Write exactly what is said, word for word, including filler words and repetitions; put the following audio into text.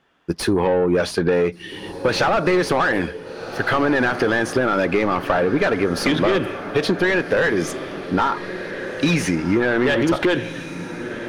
the two hole yesterday. But shout out Davis Martin for coming in after Lance Lynn on that game on Friday. We got to give him some love. He was good. Pitching three and a third is not easy. You know what I mean? Yeah, he was good.